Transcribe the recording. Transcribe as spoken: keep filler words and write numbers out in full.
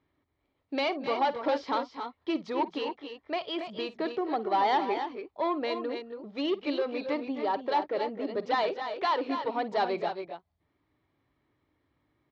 ਮੈਂ ਬਹੁਤ ਖੁਸ਼ ਹਾਂ ਕਿ ਜੋ ਕੇਕ ਮੈਂ ਇਸ ਬੇਕਰ ਤੋਂ ਮੰਗਵਾਇਆ ਹੈ, ਉਹ ਮੈਨੂੰ ਵੀਹ ਕਿਲੋਮੀਟਰ ਦੀ ਯਾਤਰਾ ਕਰਨ ਦੀ ਬਜਾਏ ਘਰ ਹੀ ਪਹੁੰਚ ਜਾਵੇਗਾ।